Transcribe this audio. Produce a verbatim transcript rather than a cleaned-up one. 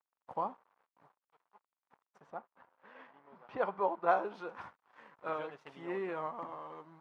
Croix, c'est ça, Pierre Bordage, euh, qui est un